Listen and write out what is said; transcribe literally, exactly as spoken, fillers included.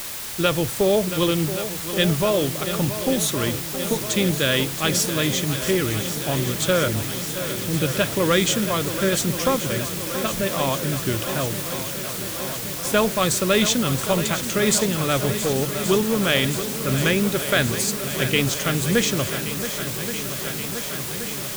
Level four will in involve a compulsory fourteen-day isolation period on return, under declaration by the person travelling that they are in good health. Self-isolation and contact tracing in Level four will remain the main defence against transmission of